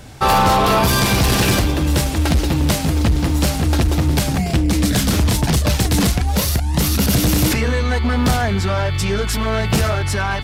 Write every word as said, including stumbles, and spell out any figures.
Feeling like my mind's wiped. You look more like your type.